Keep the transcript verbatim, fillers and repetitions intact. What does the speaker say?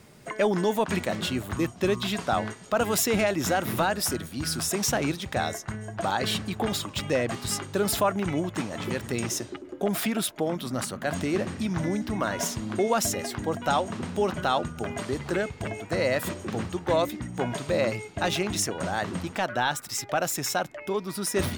É o novo aplicativo Detran Digital, para você realizar vários serviços sem sair de casa. Baixe e consulte débitos, transforme multa em advertência, confira os pontos na sua carteira e muito mais. Ou acesse o portal portal ponto detran ponto d f ponto gov ponto b r. Agende seu horário e cadastre-se para acessar todos os serviços.